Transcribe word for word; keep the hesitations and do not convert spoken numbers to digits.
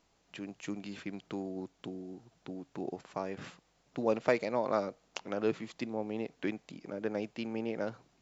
Chun-Chun give him two two two two O five two one five cannot lah another fifteen more minute twenty another nineteen minute ah